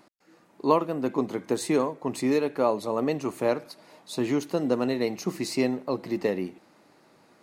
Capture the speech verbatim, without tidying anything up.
L'òrgan de contractació considera que els elements oferts s'ajusten de manera insuficient al criteri.